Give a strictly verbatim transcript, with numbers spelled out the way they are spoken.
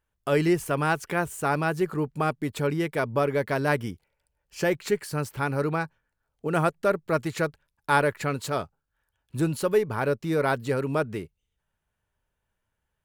अहिले समाजका सामाजिक रूपमा पिछडिएका वर्गका लागि शैक्षिक संस्थानहरूमा उनहत्तर प्रतिशत आरक्षण छ, जुन सबै भारतीय राज्यहरूमध्ये